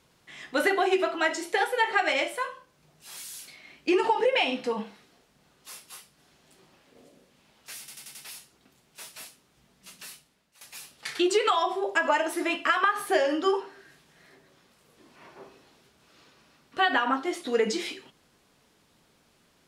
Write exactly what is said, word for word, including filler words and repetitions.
Você borrifa com uma distância da cabeça e no comprimento. E de novo, agora você vem amassando para dar uma textura de fio.